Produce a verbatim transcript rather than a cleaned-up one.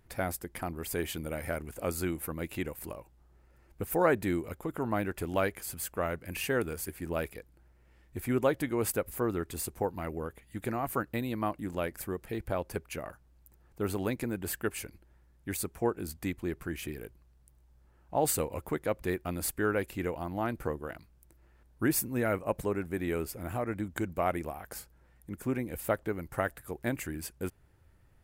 fantastic conversation that I had with Azu from Aikido Flow. Before I do, a quick reminder to like, subscribe, and share this if you like it. If you would like to go a step further to support my work, you can offer any amount you like through a PayPal tip jar. There's a link in the description. Your support is deeply appreciated. Also, a quick update on the Spirit Aikido online program. Recently, I have uploaded videos on how to do good body locks, including effective and practical entries as